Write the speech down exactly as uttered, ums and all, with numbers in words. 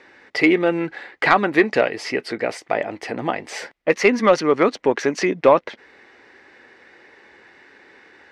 Themen. Carmen Winter ist hier zu Gast bei Antenne Mainz. Erzählen Sie mal was über Würzburg. Sind Sie dort